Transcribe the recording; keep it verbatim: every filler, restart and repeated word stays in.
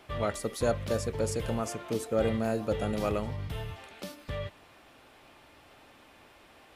WhatsApp से आप कैसे पैसे कमा सकते हो उसके बारे में मैं आज बताने वाला हूँ।